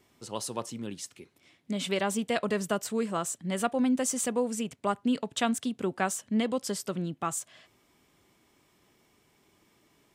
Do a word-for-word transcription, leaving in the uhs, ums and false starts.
s hlasovacími lístky. Než vyrazíte odevzdat svůj hlas, nezapomeňte si sebou vzít platný občanský průkaz nebo cestovní pas.